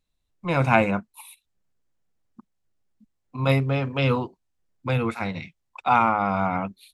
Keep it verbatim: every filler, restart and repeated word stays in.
แมวไทยครับไม่ไม่ไม่รู้ไม่รู้ไทยไหนอ่า